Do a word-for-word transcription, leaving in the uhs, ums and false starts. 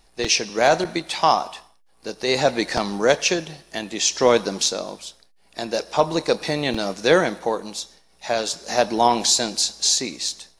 They should rather be taught that they have become wretched and destroyed themselves, and that public opinion of their importance has had long since ceased.